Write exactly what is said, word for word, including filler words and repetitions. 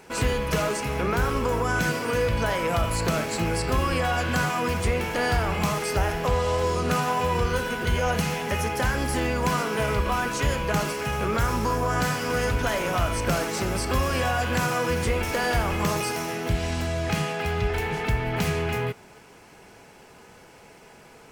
Remember when we play hopscotch in the schoolyard? Now we drink them hops like, oh no, look at the odds. It's a ten to one, they're a bunch of dogs. Remember when we play hopscotch in the schoolyard? Now we drink them hops.